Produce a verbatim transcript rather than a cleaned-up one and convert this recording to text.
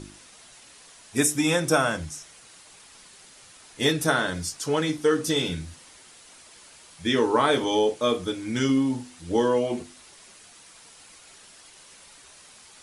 It's the end times. End times twenty thirteen. The arrival of the new world